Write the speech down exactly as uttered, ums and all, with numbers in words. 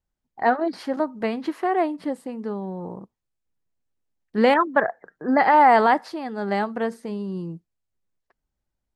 É um estilo bem diferente, assim, do. Lembra. le- É, latino, lembra, assim.